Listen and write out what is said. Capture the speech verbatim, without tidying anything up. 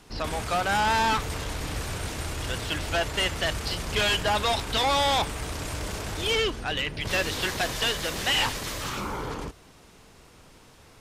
Ça mon connard. Je vais te sulfater ta petite gueule d'avorton. Allez putain de sulfateuse de merde.